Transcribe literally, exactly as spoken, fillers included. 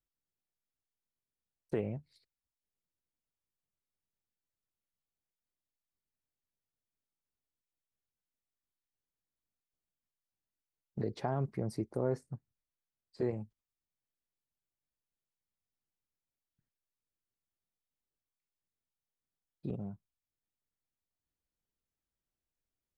Sí, de Champions y todo esto. Sí, y,